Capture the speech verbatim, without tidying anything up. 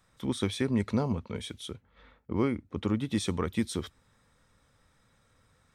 совсем не к нам относится. Вы потрудитесь обратиться в